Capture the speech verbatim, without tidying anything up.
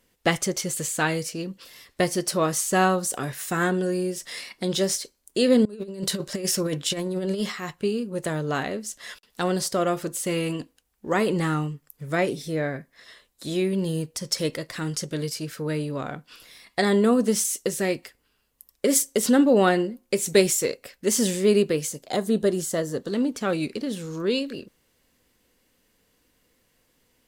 better to society, better to ourselves, our families, and just even moving into a place where we're genuinely happy with our lives, I want to start off with saying, right now, right here, you need to take accountability for where you are. And I know this is like, it's, it's number one, it's basic. This is really basic. Everybody says it, but let me tell you, it is really